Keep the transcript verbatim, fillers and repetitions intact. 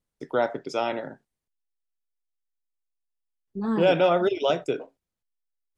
the graphic designer. Nice. Yeah, no, I really liked it.